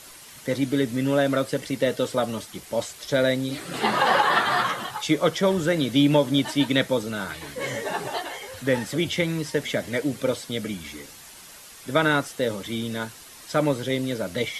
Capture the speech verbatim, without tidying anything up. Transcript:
kteří byli v minulém roce při této slavnosti postřeleni či očouzeni dýmovnicí k nepoznání. Den cvičení se však neúprosně blížil. dvanáctého října, samozřejmě za dešť